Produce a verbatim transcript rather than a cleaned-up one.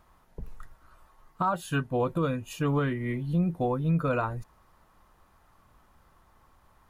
阿什伯顿是位于英国英格兰